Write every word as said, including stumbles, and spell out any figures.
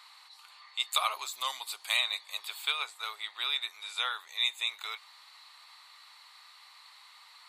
He thought it was normal to panic and to feel as though he really didn't deserve anything good.